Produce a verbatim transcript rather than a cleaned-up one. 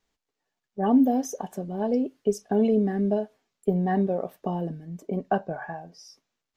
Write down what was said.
Ramdas Athawale is only member in Member of Parliament in Upper House.